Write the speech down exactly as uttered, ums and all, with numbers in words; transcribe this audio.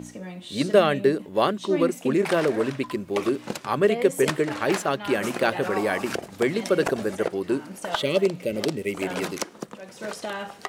இந்த ஆண்டு வான்கூவர் குளிர்கால ஒலிம்பிக்கின் போது அமெரிக்க பெண்கள் ஐஸ் ஹாக்கி அணிக்காக விளையாடி வெள்ளிப்பதக்கம் வென்றபோது ஷாவின் கனவு நிறைவேறியது.